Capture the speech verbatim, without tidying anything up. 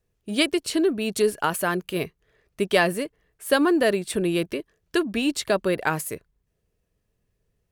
ییٚتہِ چھِنہٕ بیٖچز آسان کینٛہہ تِکیٛازِ سمندرٕے چھُنہٕ ییٚتہِ تہٕ بیٖچ کپٲرۍ آسہِ۔